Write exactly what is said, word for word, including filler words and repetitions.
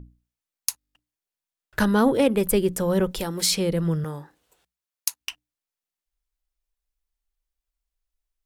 Kamau endete gitowero kia mucere muno.